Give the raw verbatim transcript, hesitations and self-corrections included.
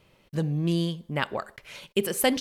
the Me Network. It's essentially